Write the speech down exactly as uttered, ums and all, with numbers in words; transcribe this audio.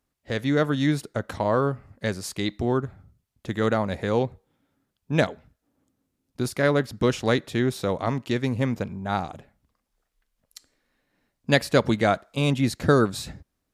Have you ever used a car as a skateboard to go down a hill? No. This guy likes Busch Light too, so I'm giving him the nod. Next up, we got Angie's Curves.